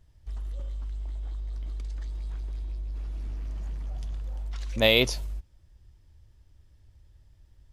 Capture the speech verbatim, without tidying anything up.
Nate.